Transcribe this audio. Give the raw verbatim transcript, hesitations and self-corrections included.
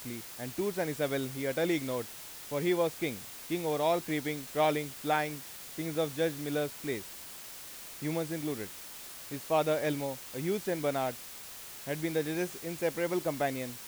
softly, and Toots and Isabel he utterly ignored, for he was king, king over all creeping, crawling, flying things of Judge Miller's place, humans included. His father, Elmo, a huge Saint Bernard, had been the judge's inseparable companion